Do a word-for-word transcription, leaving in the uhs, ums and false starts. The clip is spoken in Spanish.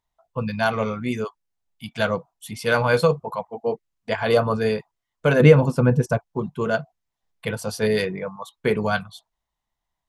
condenarlo al olvido. Y claro, si hiciéramos eso, poco a poco dejaríamos de, perderíamos justamente esta cultura que nos hace, digamos, peruanos.